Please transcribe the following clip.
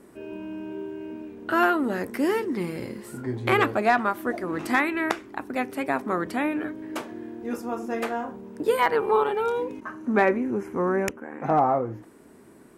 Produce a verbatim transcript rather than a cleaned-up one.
Oh my goodness. Good job. And I forgot my freaking retainer. I forgot to take off my retainer. You were supposed to take it off? Yeah, I didn't want it on. Maybe it was for real crying. Oh, I was.